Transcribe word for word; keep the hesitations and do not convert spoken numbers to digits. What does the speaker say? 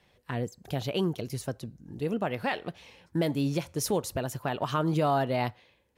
är kanske enkelt just för att du, du är väl bara dig själv. Men det är jättesvårt att spela sig själv och han gör det